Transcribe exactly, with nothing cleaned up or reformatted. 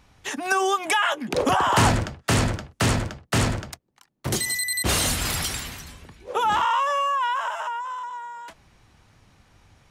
Noen gang! Ah!